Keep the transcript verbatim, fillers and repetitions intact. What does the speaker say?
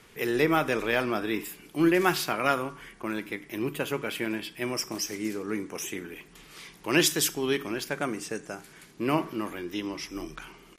El lema del Real Madrid, un lema sagrado con el que en muchas ocasiones hemos conseguido lo imposible. Con este escudo y con esta camiseta no nos rendimos nunca.